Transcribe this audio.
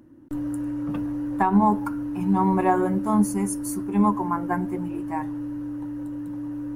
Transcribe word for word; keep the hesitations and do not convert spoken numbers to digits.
Tamok es nombrado entonces supremo comandante militar.